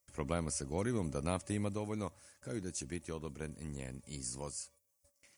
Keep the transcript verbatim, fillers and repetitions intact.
problema sa gorivom, da nafte ima dovoljno, kao i da će biti odobren njen izvoz.